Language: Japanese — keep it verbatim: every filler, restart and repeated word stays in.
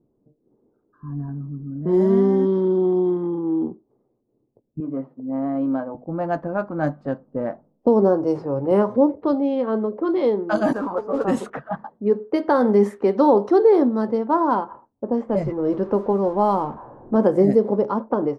あ、なるほどうね。ーん。いいですね。今お米が高くなっちゃって。そうなんですよね。本当にあの去年あ、でもそうですか。言ってたんですけど、去年までは私たちえ、のいるところはまだ全え、然米あったんです